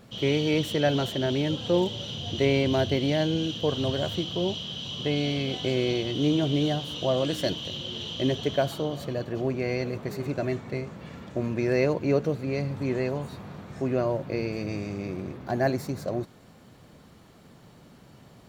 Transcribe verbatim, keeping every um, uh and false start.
que es el almacenamiento de material pornográfico de eh, niños, niñas o adolescentes. En este caso se le atribuye a él específicamente un video y otros diez videos cuyo eh, análisis aún